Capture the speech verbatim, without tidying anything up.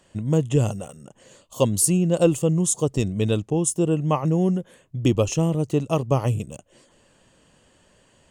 مجانا خمسين ألف نسخة من البوستر المعنون ببشارة الأربعين.